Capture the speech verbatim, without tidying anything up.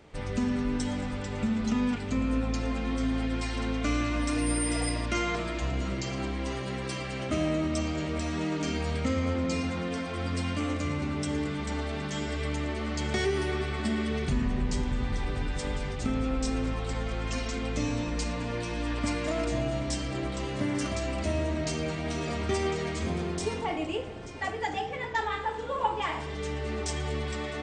दीदी तभी तो देखे ना तमाशा शुरू हो गया है।